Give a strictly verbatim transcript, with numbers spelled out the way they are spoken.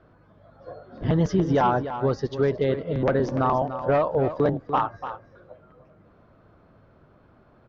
Hennessy's yacht was situated in what is now Frere O'Flynn Park.